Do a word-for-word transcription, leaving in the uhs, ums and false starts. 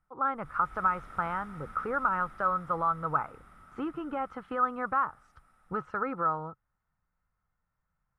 Outline a customized plan with clear milestones along the way so you can get to feeling your best with Cerebral.